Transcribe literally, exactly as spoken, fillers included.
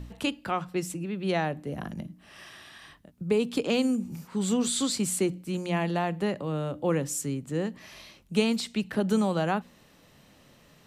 Kek kahvesi gibi bir yerdi yani. Belki en huzursuz hissettiğim yerlerde orasıydı. Genç bir kadın olarak